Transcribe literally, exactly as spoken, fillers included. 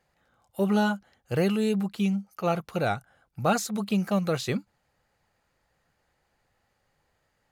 अब्ला railway booking क्लार्कफोरा बास booking काउन्टारसिम?